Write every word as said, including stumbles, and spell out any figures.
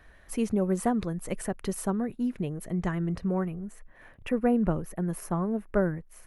sees no resemblance except to summer evenings and diamond mornings, to rainbows and the song of birds.